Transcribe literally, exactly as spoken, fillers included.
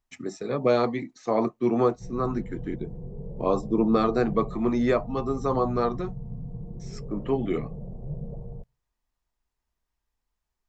mesela bayağı bir sağlık durumu açısından da kötüydü. Bazı durumlarda hani bakımını iyi yapmadığın zamanlarda sıkıntı oluyor.